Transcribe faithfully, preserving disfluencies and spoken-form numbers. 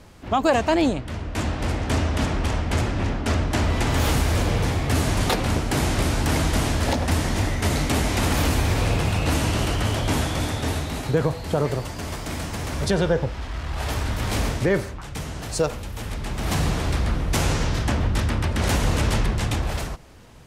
वहाँ कोई रहता नहीं है। देखो चारों तरफ अच्छे से देखो। देव सर,